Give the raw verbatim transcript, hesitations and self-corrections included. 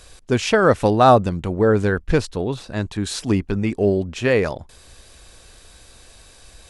The sheriff allowed them to wear their pistols and to sleep in the old jail.